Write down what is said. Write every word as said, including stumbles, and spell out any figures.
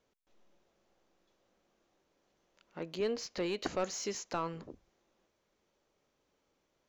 агент стоит фарсистан